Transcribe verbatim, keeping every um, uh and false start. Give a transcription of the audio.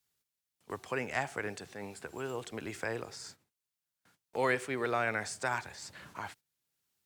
We're putting effort into things that will ultimately fail us. Or if we rely on our status, our